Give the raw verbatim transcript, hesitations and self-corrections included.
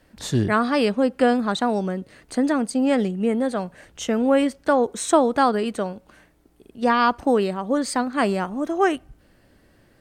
是，然后它也会跟好像我们成长经验里面那种权威受受到的一种压迫也好，或者伤害也好，都会